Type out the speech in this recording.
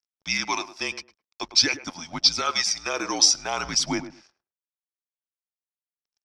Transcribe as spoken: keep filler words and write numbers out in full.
be able to think objectively, which is obviously not at all synonymous with